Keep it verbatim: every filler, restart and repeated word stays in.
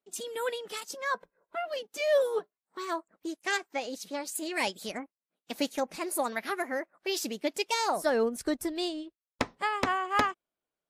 Team No Name catching up. What do we do? Well, we've got the H P R C right here. If we kill Pencil and recover her, we should be good to go. Sounds good to me. Ha ha ha.